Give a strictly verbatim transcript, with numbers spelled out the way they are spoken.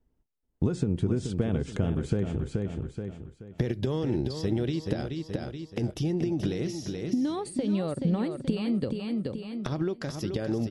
Listen to this Spanish conversation. Perdón, señorita. ¿Entiende inglés? No, señor, no entiendo. Hablo castellano un